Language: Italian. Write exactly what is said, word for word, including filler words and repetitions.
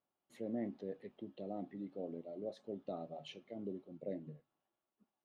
Fremente e tutta lampi di collera lo ascoltava, cercando di comprendere.